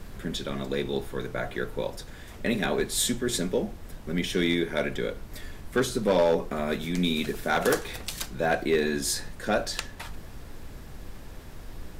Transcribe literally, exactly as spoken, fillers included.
printed on a label for the back of your quilt. Anyhow, it's super simple. Let me show you how to do it. First of all, uh, you need fabric that is cut